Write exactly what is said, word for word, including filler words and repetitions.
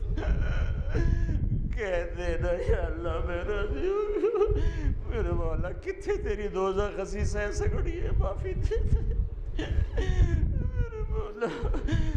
कह देना या अल्लाह मेरा मेरे मौला किथे तेरी दोज़ख हसी सह सकड़ी है, माफ़ी दे दे मेरे मौला।